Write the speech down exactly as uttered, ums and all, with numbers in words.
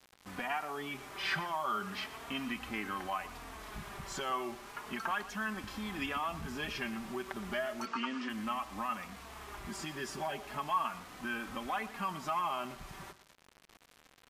battery charge indicator light. So if I turn the key to the on position with the bat with the engine not running, you see this light come on. The, the light comes on